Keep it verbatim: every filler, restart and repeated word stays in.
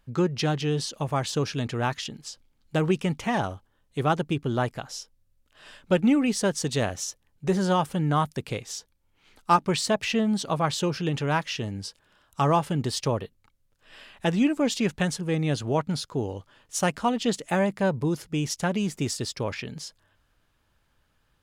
good judges of our social interactions, that we can tell if other people like us. But new research suggests this is often not the case. Our perceptions of our social interactions are often distorted. At the University of Pennsylvania's Wharton School, psychologist Erica Boothby studies these distortions.